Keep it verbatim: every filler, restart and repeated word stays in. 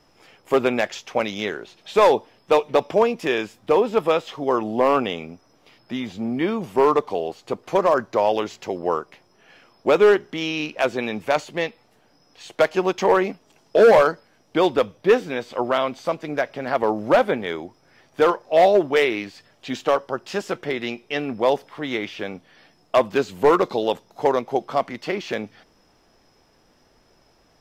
for the next twenty years. So the, the point is, those of us who are learning these new verticals to put our dollars to work, whether it be as an investment, speculatory, or build a business around something that can have a revenue, they're all ways to start participating in wealth creation of this vertical of quote-unquote computation